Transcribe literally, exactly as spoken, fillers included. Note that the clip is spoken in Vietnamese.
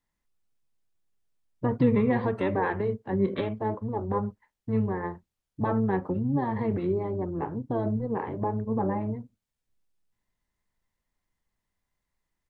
Ta chưa nghĩ ra, thôi kệ bà đi, tại vì em ta cũng làm banh, nhưng mà banh mà cũng à, hay bị à, nhầm lẫn tên với lại banh của Bà Lan á.